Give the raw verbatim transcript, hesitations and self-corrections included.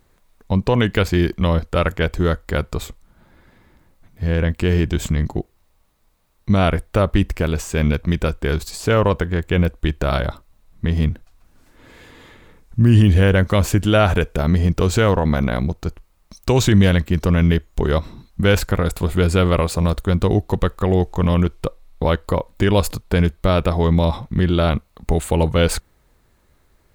on Tonikäsi noin tärkeät hyökkäät tuossa. Heidän kehitys niin kuin määrittää pitkälle sen, että mitä tietysti seura tekee, kenet pitää ja mihin, mihin heidän kanssa sitten lähdetään, mihin tuo seura menee, mutta tosi mielenkiintoinen nippu ja veskareista voisi vielä sen verran sanoa, että kyllä tuo Ukko-Pekka Luukkonen on nyt, vaikka tilastot ei nyt päätä huimaa millään Buffalon vesk